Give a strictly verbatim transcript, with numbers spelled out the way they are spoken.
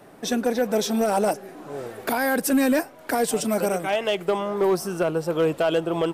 शंकरच्या दर्शनाला आलात, काय अडचणी आल्या, काय सूचना करा? काय नाही, एकदम व्यवस्थित झालं सगळं. इथं आल्यानंतर मन